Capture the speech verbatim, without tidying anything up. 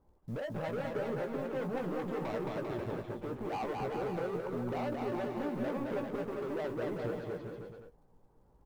મેં ધારી કરી હતી કે હું મોટો મારી માટે છું, તેથી આ વખતે મેં ઊંડાણપૂર્વકની નવી પ્રસ્તુતિ તૈયાર કરી છે.